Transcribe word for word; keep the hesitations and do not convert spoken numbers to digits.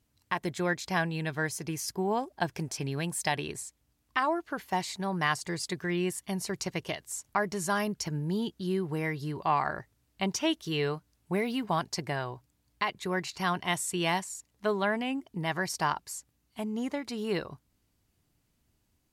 at the Georgetown University School of Continuing Studies. Our professional master's degrees and certificates are designed to meet you where you are and take you where you want to go. At Georgetown S C S, the learning never stops, and neither do you.